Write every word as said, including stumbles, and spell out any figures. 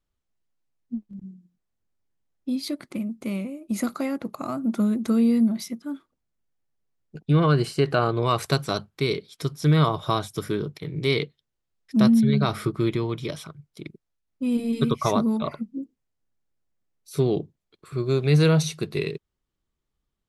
うん。飲食店って居酒屋とかどう、どういうのしてたの？今までしてたのはふたつあって、ひとつめはファーストフード店で、うふたつめがん。フグ料理屋さんっていう、えちょっとー、すごい。変わった。そう、フグ珍しくて、